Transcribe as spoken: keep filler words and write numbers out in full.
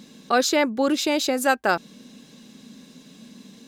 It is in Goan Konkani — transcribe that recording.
अशें बुरशें शें जाता.